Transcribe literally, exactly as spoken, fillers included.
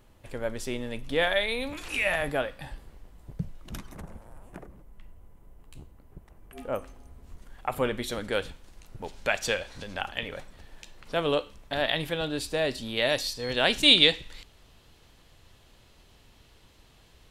I've ever seen in a game. Yeah, got it. Oh, I thought it'd be something good. Well, better than that. Anyway, let's have a look. Uh, anything under the stairs? Yes, there is. I see you.